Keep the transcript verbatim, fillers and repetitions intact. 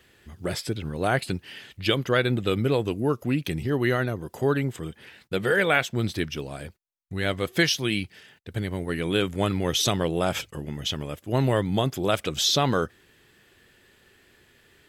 rested and relaxed and jumped right into the middle of the work week. And here we are now recording for the very last Wednesday of July. We have officially, depending on where you live, one more summer left, or one more summer left, one more month left of summer.